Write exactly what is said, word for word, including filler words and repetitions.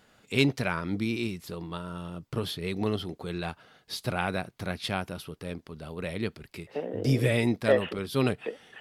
Entrambi, insomma, proseguono su quella strada tracciata a suo tempo da Aurelio, perché eh, diventano eh, persone sì.